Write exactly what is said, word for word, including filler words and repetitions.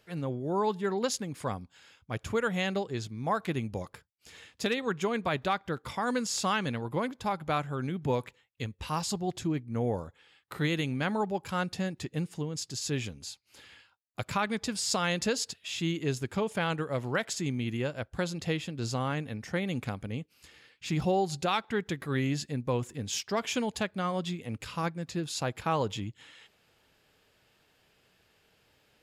in the world you're listening from. My Twitter handle is Marketing Book. Today, we're joined by Doctor Carmen Simon, and we're going to talk about her new book, Impossible to Ignore, Creating Memorable Content to Influence Decisions. A cognitive scientist, she is the co-founder of Rexy Media, a presentation design and training company. She holds doctorate degrees in both instructional technology and cognitive psychology.